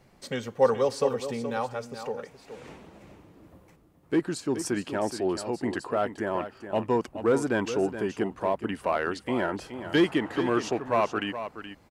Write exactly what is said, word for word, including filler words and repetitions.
News reporter Will Silverstein now has the story. Bakersfield City Council is hoping to crack down on both residential vacant property fires and vacant commercial property